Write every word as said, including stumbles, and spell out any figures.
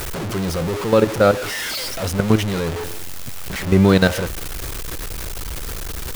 úplně zablokovali trať a znemožnili mimo jiné